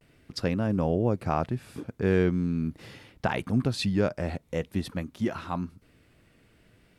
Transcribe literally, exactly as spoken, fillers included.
træner i Norge og i Cardiff. Øhm, der er ikke nogen, der siger, at, at hvis man giver ham